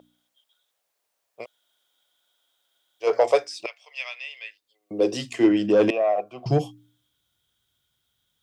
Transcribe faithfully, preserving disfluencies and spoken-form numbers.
Donc en fait, la première année, il m'a il m'a dit qu'il est allé à deux cours.